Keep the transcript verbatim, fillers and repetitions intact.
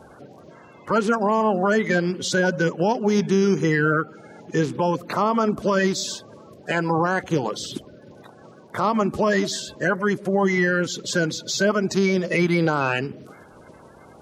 President Ronald Reagan said that what we do here is both commonplace and miraculous. Commonplace every four years since seventeen eighty-nine,